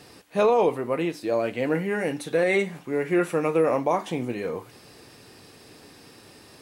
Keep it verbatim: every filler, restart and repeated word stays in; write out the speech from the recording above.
Hello everybody, it's the Ally Gamer here, and today we are here for another unboxing video.